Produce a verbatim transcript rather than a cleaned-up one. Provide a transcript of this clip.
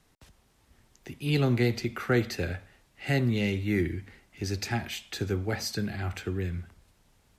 The elongated crater Henyey U is attached to the western outer rim.